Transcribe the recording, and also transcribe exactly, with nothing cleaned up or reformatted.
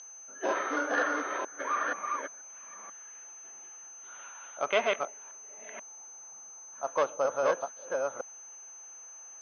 Okay. Of course, per hertz.